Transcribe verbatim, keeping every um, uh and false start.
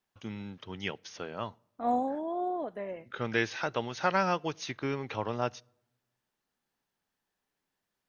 둔 돈이 없어요. 어, 네. 그런데 사- 너무 사랑하고 지금 결혼하지